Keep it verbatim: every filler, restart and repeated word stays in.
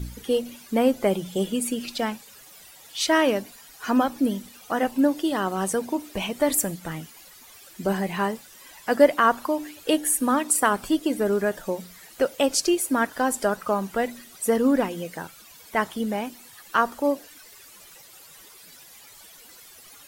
के नए तरीके ही सीख जाएं। शायद हम अपनी और अपनों की आवाज़ों को बेहतर सुन पाएं। बहरहाल, अगर आपको एक स्मार्ट साथी की ज़रूरत हो तो H T Smartcast dot com पर ज़रूर आइएगा, ताकि मैं आपको